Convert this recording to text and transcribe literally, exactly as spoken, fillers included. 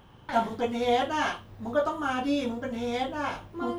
แต่มึงเป็นเฮดน่ะมึงก็ต้องมาดิมึงเป็นเฮดน่ะมึง